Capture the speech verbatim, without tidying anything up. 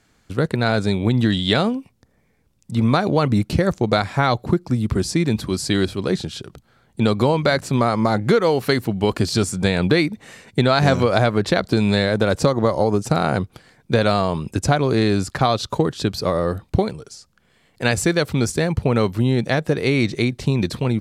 recognizing when you're young, you might want to be careful about how quickly you proceed into a serious relationship. You know, going back to my, my good old faithful book, It's Just a Damn Date. You know, I have yeah. a, I have a chapter in there that I talk about all the time that um the title is College Courtships Are Pointless. And I say that from the standpoint of when you're at that age, eighteen to twenty,